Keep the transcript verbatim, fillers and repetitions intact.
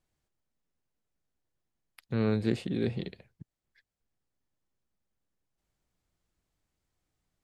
うん、ぜひぜひ。